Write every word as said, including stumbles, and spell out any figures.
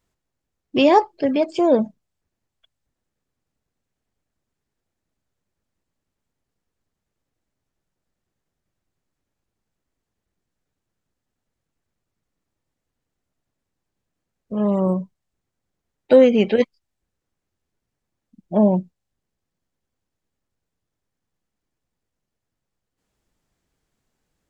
Biết, tôi biết chứ. Ừ, tôi thì tôi ừ,